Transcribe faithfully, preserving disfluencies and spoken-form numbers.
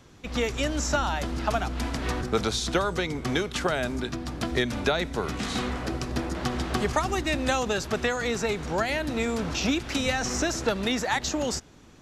Take you inside, coming up. The disturbing new trend in diapers. You probably didn't know this, but there is a brand new G P S system. These actual